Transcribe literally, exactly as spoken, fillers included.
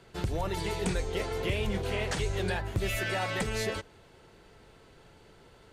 Wanna get in the get game, you can't get in that. It's a goddamn shit.